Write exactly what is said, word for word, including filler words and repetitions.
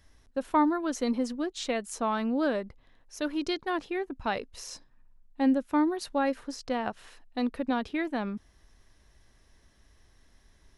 The farmer was in his woodshed sawing wood, so he did not hear the pipes, and the farmer's wife was deaf and could not hear them.